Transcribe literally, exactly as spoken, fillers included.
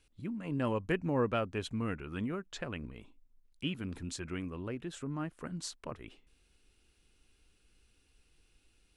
You may know a bit more about this murder than you're telling me, even considering the latest from my friend Spotty.